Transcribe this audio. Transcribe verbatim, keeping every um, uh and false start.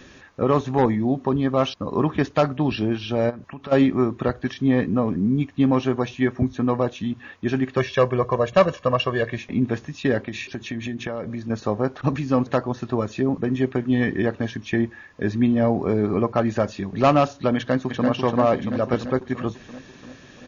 rozwoju, ponieważ no, ruch jest tak duży, że tutaj praktycznie no, nikt nie może właściwie funkcjonować i jeżeli ktoś chciałby lokować nawet w Tomaszowie jakieś inwestycje, jakieś przedsięwzięcia biznesowe, to widząc taką sytuację, będzie pewnie jak najszybciej zmieniał lokalizację. Dla nas, dla mieszkańców Tomaszowa i dla perspektyw rozwoju